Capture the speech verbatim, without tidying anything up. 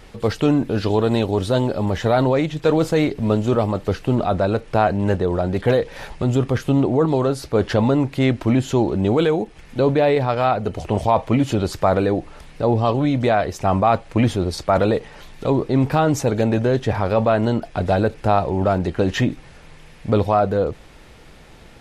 پښتون ژغورنې غورځنګ مشران وایي چې تر اوسه منظور احمد پښتون عدالت ته نه دی وړاندې کړی. منظور پښتون وړ مورز په چمن کې پولیسو نیولې وو او بیا یې هغه د پښتونخوا پولیسو ته سپارلې وو او هغوی بیا اسلام آباد پولیسو ته سپارلې او امکان څرګندېده چې هغه به نن عدالت ته وړاندې کړل شي. بلخوا د